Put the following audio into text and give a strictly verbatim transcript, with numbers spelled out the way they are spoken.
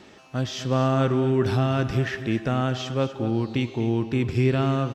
अश्वारूढाधिष्ठिताश्वकोटिकोटिभिरावृताः